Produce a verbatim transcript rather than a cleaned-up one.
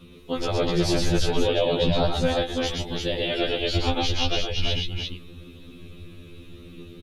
Unser heutiges Fest wurde der Originalseite verschrieben und der Ärger der japanischen Schreibmaschinen.